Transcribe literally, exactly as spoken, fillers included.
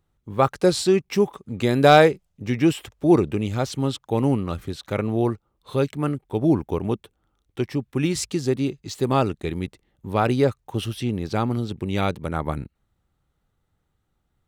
وقتس سۭتۍ چھُکھ گینداے جُجُست پوٗرٕ دُنیاہَس منٛز قونوٗن نافذ کرن وول حٲکمن قبوٗل کوٚرمُت تہٕ چھُ پولیس کہِ ذٔریعہٕ استعمال کٔرمٕتۍ واریٛاہ خصوٗصی نظامَن ہٕنٛز بُنیاد بناوان۔